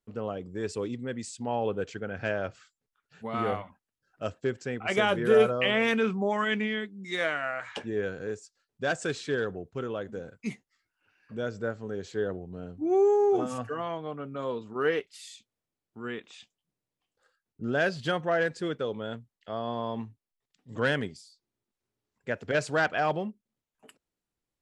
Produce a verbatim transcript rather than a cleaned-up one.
something like this, or even maybe smaller, that you're gonna have. Wow. You know, a fifteen percent. I got beer this, and there's more in here. Yeah. Yeah, it's that's a shareable. Put it like that. That's definitely a shareable, man. Woo! Uh, strong on the nose, rich, rich. Let's jump right into it, though, man. Um, Grammys got the best rap album,